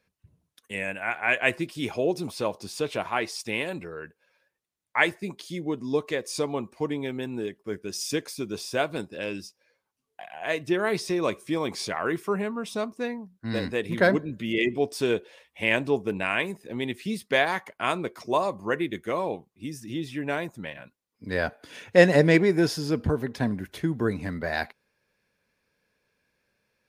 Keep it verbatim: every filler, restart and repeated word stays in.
And I, I think he holds himself to such a high standard. I think he would look at someone putting him in the like the sixth or the seventh as, I dare I say, like feeling sorry for him or something, mm, that, that he okay. wouldn't be able to handle the ninth. I mean, if he's back on the club, ready to go, he's he's your ninth man. Yeah. And and maybe this is a perfect time to, to bring him back.